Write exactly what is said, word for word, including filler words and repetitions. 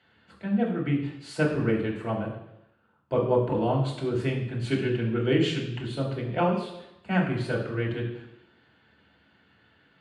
can never be separated from it. But what belongs to a thing considered in relation to something else can be separated.